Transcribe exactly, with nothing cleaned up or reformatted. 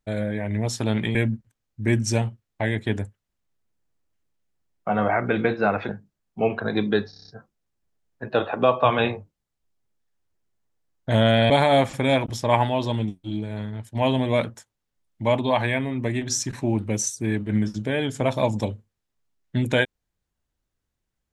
آه يعني مثلا ايه، بيتزا، حاجة كده. انا بحب البيتزا على فكره. ممكن اجيب بيتزا. انت بتحبها بطعم ايه؟ آه بها فراخ بصراحة، معظم ال- في معظم الوقت. برضو أحيانا بجيب السي فود، بس بالنسبة لي الفراخ أفضل. أنت إيه؟